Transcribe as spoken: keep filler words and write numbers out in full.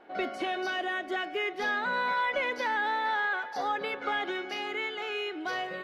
पिछे मरा जग जान दा ओनी पर